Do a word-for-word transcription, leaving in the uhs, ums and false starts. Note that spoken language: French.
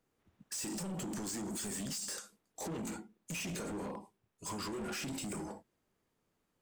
S'étant opposé aux grévistes, Kong Ishikawa rejoint la Shintyo.